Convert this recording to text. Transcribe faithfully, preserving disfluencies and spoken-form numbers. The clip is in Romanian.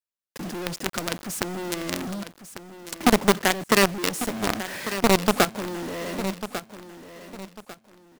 Eu știu că mai pus în mine lucruri care trebuie să mă reduc acolo unde reduc acolo unde reduc acolo